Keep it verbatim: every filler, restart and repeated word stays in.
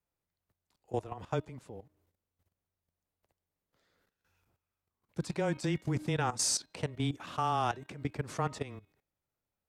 or that I'm hoping for. But to go deep within us can be hard. It can be confronting.